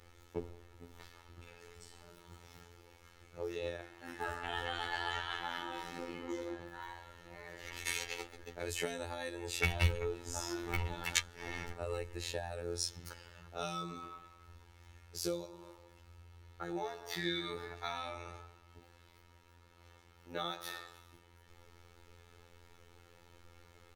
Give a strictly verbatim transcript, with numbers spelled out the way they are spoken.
Oh yeah. I was trying to hide in the shadows. I like the shadows. Um, so I want to um, not